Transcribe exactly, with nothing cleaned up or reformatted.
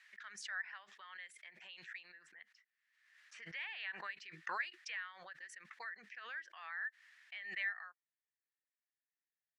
when it comes to our health, wellness, and pain-free movement. Today, I'm going to break down what those important pillars are, and there are